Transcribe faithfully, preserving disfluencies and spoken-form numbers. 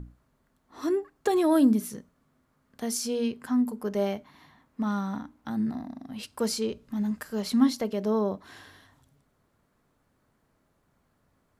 本当に多いんです。私韓国でまああの引っ越し、まあ、何回かしましたけど、